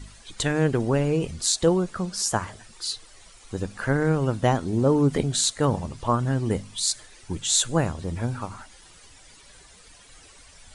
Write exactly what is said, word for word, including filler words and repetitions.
He turned away in stoical silence, with a curl of that loathing scorn upon her lips which swelled in her heart.